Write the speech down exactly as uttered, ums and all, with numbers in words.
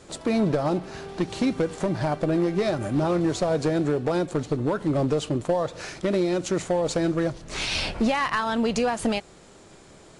What's being done to keep it from happening again? And now on your sides, Andrea Blanford's been working on this one for us. Any answers for us, Andrea? Yeah, Alan, we do have some answers.